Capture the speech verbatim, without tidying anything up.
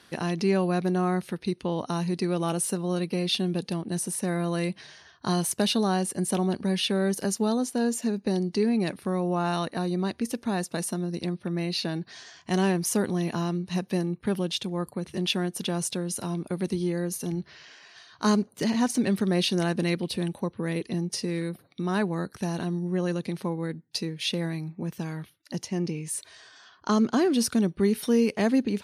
The ideal webinar for people uh, who do a lot of civil litigation but don't necessarily uh, specialize in settlement brochures, as well as those who have been doing it for a while. Uh, you might be surprised by some of the information. And I am certainly um, have been privileged to work with insurance adjusters um, over the years and um, to have some information that I've been able to incorporate into my work that I'm really looking forward to sharing with our attendees. Um, I am just going to briefly, everybody, you've